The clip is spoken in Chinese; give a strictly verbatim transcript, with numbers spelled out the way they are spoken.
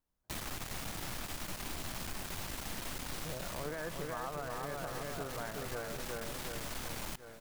对，我感觉挺麻烦，因为他们是买那个那个那个。